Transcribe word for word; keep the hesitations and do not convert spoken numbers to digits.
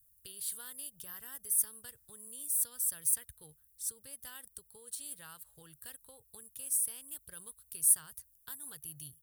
पेशवा ने ग्यारह दिसंबर उन्नीस सौ सड़सठ को सूबेदार तुकोजी राव होल्कर को उनके सैन्य प्रमुख के साथ अनुमति दी।